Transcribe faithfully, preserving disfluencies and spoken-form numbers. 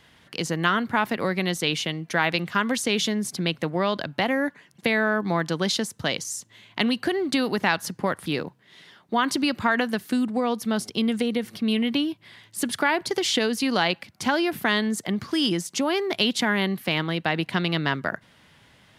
is a nonprofit organization driving conversations to make the world a better, fairer, more delicious place. And we couldn't do it without support for you. Want to be a part of the food world's most innovative community? Subscribe to the shows you like, tell your friends, and please join the H R N family by becoming a member.